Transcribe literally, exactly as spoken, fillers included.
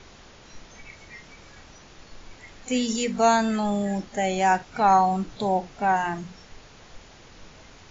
Ты ебанутая, аккаунт тока.